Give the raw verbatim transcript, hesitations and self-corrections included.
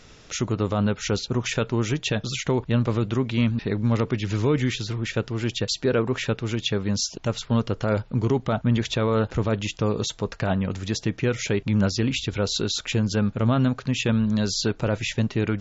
przygotowane przez Ruch Światło-Życie. Zresztą Jan Paweł drugi, jakby można powiedzieć, wywodził się z Ruchu Światło-Życie, wspierał Ruch Światło-Życie, więc ta wspólnota, ta grupa będzie chciała prowadzić to spotkanie o dwudziestej pierwszej. Gimnazjaliści wraz z księdzem Romanem Knysiem z parafii Świętej Rodziny